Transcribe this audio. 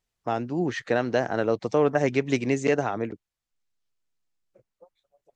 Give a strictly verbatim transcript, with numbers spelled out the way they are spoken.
ما عندوش الكلام ده. انا لو التطور ده هيجيب لي جنيه زياده هعمله.